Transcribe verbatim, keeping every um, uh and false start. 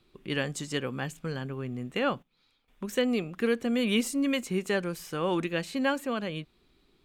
이런 주제로 말씀을 나누고 있는데요. 목사님, 그렇다면 예수님의 제자로서 우리가 신앙생활한 이